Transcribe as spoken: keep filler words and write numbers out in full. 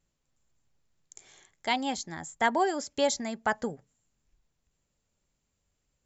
конечно с тобой успешной поту